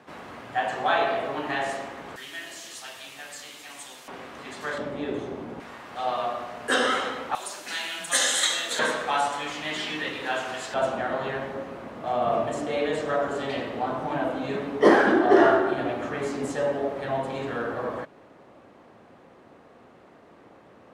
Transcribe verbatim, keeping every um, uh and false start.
That's right, everyone has three minutes, just like you have a city council, to express their views. Uh, I wasn't planning on talking about this, it's a prostitution issue that you guys were discussing earlier. Uh, Miz Davis represented one point of view, uh, you know, increasing civil penalties or, or